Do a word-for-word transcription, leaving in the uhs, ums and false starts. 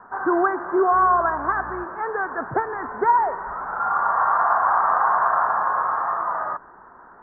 to wish you all a happy Independence Day.